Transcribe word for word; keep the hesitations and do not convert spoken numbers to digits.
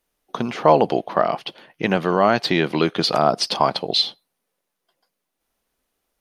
Controllable Craft in a variety of LucasArts titles.